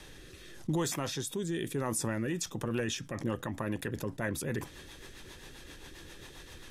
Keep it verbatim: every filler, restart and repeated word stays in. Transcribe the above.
Гость нашей студии – финансовый аналитик, управляющий партнер компании Capital Times Эрик.